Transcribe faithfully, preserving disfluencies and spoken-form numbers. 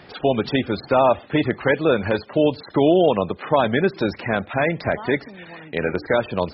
Former Chief of Staff Peter Credlin has poured scorn on the Prime Minister's campaign tactics in a discussion on